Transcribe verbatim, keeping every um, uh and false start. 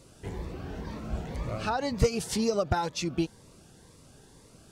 How did they feel about you being?